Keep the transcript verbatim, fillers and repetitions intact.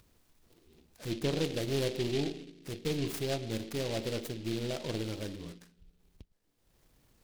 Aitorrek gaineratu du epe luzea merkeago ateratzen direla ordenagailuak.